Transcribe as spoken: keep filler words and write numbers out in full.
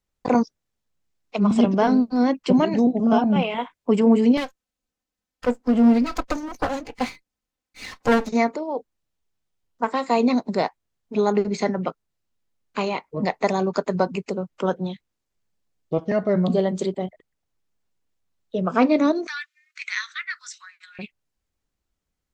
serem, emang Iya serem tuh, banget. Cuman nggak apa kebunuhan. ya, ujung-ujungnya ujung-ujungnya ketemu kok nanti kan. Plotnya tuh kakak kayaknya nggak terlalu bisa nebak, kayak Plot, nggak terlalu ketebak gitu loh plotnya, plotnya apa emang? jalan ceritanya. Ya makanya nonton, tidak akan aku spoiler.